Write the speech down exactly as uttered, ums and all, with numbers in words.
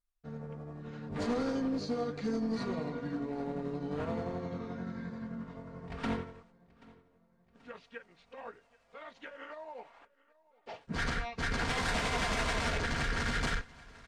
Ten seconds of your life. Just getting started. Let's get it on.